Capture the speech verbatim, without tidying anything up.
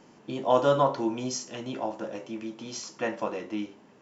in order not to miss any of the activities planned for that day